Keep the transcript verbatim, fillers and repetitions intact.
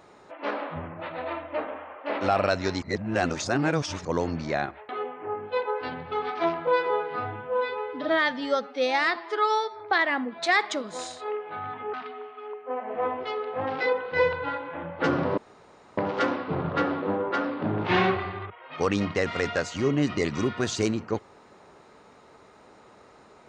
La radio di Gaetano Sanaro su Colombia. Radioteatro para muchachos. Por interpretaciones del grupo escénico